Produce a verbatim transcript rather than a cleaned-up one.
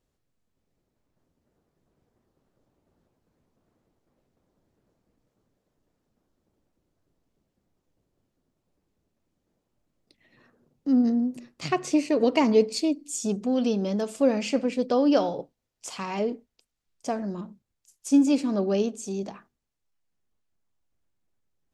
嗯，他其实我感觉这几部里面的富人是不是都有财，叫什么经济上的危机的？